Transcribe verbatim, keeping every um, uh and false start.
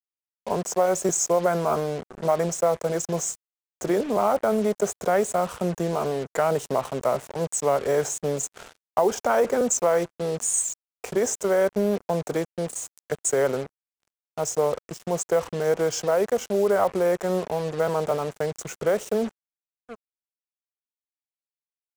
Und zwar ist es so, wenn man mal im Satanismus drin war, dann gibt es drei Sachen, die man gar nicht machen darf. Und zwar erstens aussteigen, zweitens Christ werden und drittens erzählen. Also ich musste auch mehrere Schweigeschwure ablegen und wenn man dann anfängt zu sprechen,